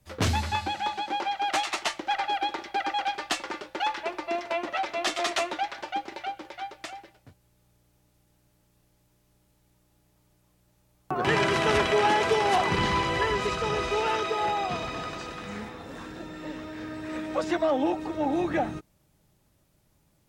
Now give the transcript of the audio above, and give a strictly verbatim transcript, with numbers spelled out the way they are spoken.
Você é maluco, Muruga?